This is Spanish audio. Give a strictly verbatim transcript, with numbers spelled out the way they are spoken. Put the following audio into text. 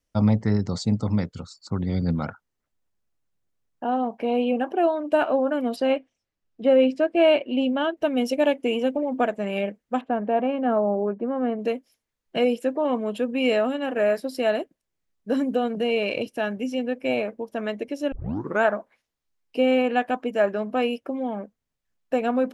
aproximadamente doscientos metros sobre el nivel del mar. Ah, ok. Y una pregunta, o bueno, no sé, yo he visto que Lima también se caracteriza como para tener bastante arena, o últimamente he visto como muchos videos en las redes sociales don- donde están diciendo que justamente que es raro que la capital de un país como tenga muy